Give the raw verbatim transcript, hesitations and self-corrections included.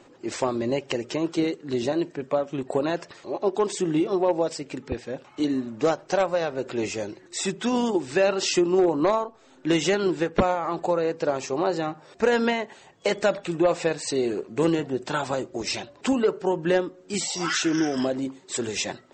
Il faut amener quelqu'un que les gens ne peuvent pas le connaître. On compte sur lui, on va voir ce qu'il peut faire. Il doit travailler avec les jeunes. Surtout vers chez nous au nord, les jeunes ne veulent pas encore être en chômage. Hein. Première étape qu'il doit faire, c'est donner du travail aux jeunes. Tous les problèmes ici chez nous au Mali, c'est les jeunes.